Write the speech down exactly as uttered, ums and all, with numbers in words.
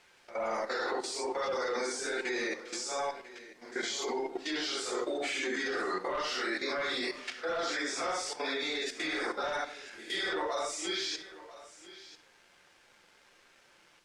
а, как автослукатор населения писал, что удержится общую веру, ваши и мои. Каждый из нас, он имеет веру, да, веру от свыше.